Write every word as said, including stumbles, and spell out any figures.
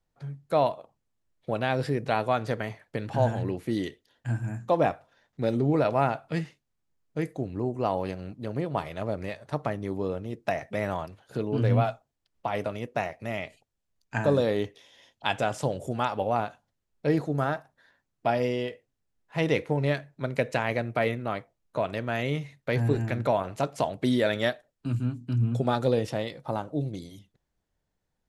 ก็หัวหน้าก็คือดราก้อนใช่ไหมเป็นพ่ออ่าฮะของลูฟี่อ่าฮะก็แบบเหมือนรู้แหละว่าเอ้ยเอ้ยกลุ่มลูกเรายังยังไม่ไหวนะแบบเนี้ยถ้าไปนิวเวิร์นี่แตกแน่นอนคือรู้อือฮึเลยว่าไปตอนนี้แตกแน่ก็เลยอ่าอาจจะส่งคูมะบอกว่าเอ้ยคูมะไปให้เด็กพวกเนี้ยมันกระจายกันไปหน่อยก่อนได้ไหมไปอ่ฝึกกันก่อานสักสองปีอะไรเงี้ยอือฮึอือฮึคูมะก็เลยใช้พลังอุ้งหมี